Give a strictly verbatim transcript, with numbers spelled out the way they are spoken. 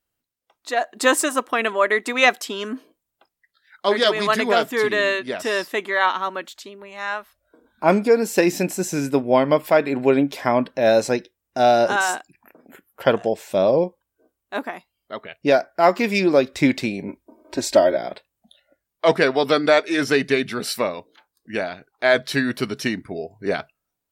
Just, just as a point of order, do we have team? Oh, or yeah, do we, we want do to go through team. to yes. to figure out how much team we have. I'm gonna say since this is the warm up fight, it wouldn't count as like a uh, credible foe. Okay. Okay. Yeah, I'll give you like two team to start out. Okay, well then that is a dangerous foe. Yeah, add two to the team pool. Yeah.